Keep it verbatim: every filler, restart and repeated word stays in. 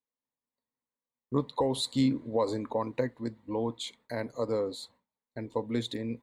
Rutkowski was in contact with Bloch and others, and published in